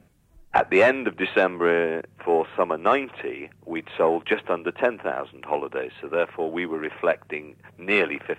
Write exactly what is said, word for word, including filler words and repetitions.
At the end of December for summer ninety, we'd sold just under ten thousand holidays, so therefore we were reflecting nearly